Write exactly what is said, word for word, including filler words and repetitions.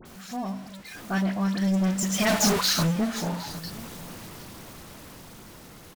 Davor war der Ort Residenz des Herzogs von Beaufort.